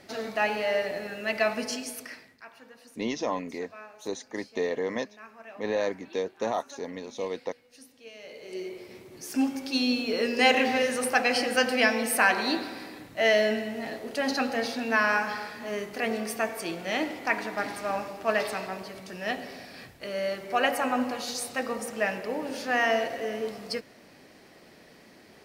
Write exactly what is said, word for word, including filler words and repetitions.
nii see ongi, sest kriteeriumid, mille järgi tööd tehakse ja mida soovitakse. Smutki, nerwy zostawia się za drzwiami sali. Uczęszczam też na trening stacyjny, także bardzo polecam Wam dziewczyny. Polecam Wam też z tego względu, że